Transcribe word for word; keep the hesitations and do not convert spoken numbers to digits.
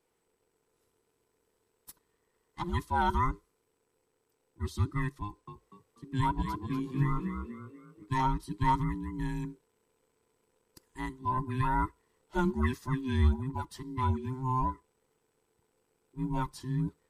Heavenly Father, we're so grateful to be able to be here, gathered together in your name. And Lord, we are hungry for you. We want to know you more. We want to